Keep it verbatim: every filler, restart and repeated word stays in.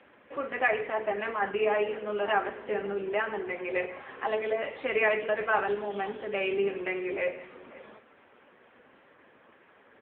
food കഴിച്ചാൽ തന്നെ മതിയായി എന്നുള്ളൊരു അവസ്ഥയൊന്നും ഇല്ല എന്നുണ്ടെങ്കിൽ, അല്ലെങ്കിൽ ശരിയായിട്ടുള്ളൊരു ബവൽ മൂവ്മെന്റ്സ് ഡെയിലി ഉണ്ടെങ്കിൽ